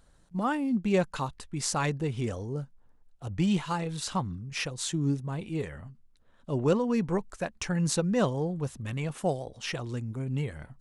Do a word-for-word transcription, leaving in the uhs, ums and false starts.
Mine be a cot beside the hill, a beehive's hum shall soothe my ear, a willowy brook that turns a mill with many a fall shall linger near.